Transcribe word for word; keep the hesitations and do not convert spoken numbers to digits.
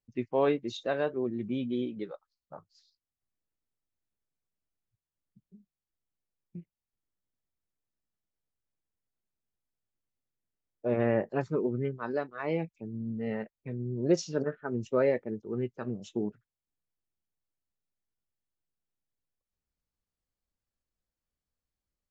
سبوتيفاي تشتغل واللي بيجي يجي بقى. خلاص. آه، آخر أغنية معلقة معايا كان كان لسه سامعها من شوية، كانت أغنية تامر عاشور.